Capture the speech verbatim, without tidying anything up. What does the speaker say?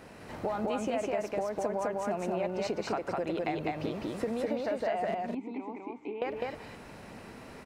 wo am diesjährigen Sports Awards nominiert ist in der Kategorie M V P. Für mich ist das eine riesengroße Ehre.